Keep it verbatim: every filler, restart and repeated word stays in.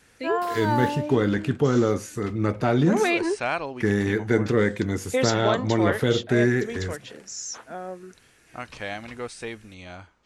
¿Sí? En México el equipo de las eh, Natalias, que dentro de quienes está Mon Laferte. Um, okay, I'm gonna go save Nia.